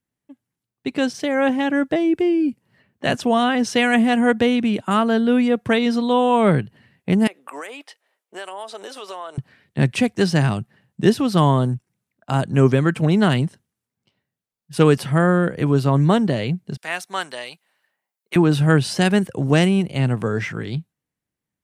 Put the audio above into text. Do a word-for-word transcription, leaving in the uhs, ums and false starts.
Because Sarah had her baby. That's why Sarah had her baby. Hallelujah. Praise the Lord. Isn't that great? Isn't that awesome? This was on, now check this out. This was on uh, November twenty-ninth. So it's her, it was on Monday, this past Monday. It was her seventh wedding anniversary.